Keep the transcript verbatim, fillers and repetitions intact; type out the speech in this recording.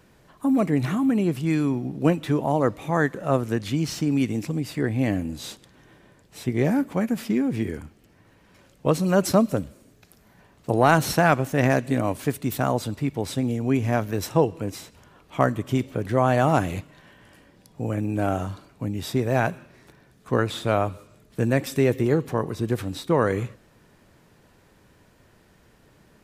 I'm wondering, how many of you went to all or part of the G C meetings? Let me see your hands. See, yeah, quite a few of you. Wasn't that something? The last Sabbath, they had, you know, fifty thousand people singing, "We Have This Hope." It's hard to keep a dry eye when uh, when you see that. Of course, uh, the next day at the airport was a different story.